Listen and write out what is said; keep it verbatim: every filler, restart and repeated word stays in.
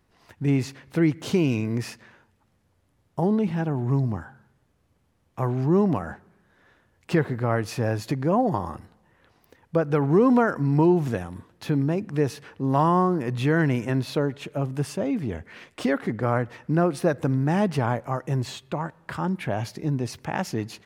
These three kings only had a rumor, a rumor, Kierkegaard says, to go on. But the rumor moved them to make this long journey in search of the Savior. Kierkegaard notes that the Magi are in stark contrast in this passage